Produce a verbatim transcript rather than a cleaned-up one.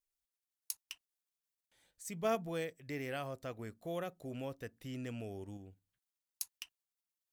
Zimbabwe ndĩrĩ ĩrahota gwĩkũũra kuuma ũteti-inĩ mũũru.